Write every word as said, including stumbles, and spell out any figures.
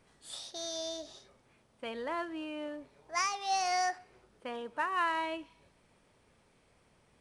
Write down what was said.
Say love you. Love you. Say bye.